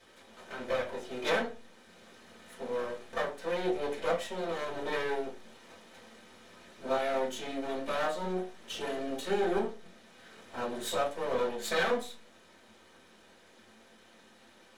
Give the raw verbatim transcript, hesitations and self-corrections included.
I'm back with you again for part three of the introduction on the Y R G one thousand Gen two audio software loading sounds.